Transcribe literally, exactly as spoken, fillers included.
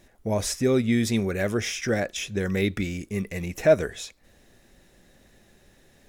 while still using whatever stretch there may be in any tethers.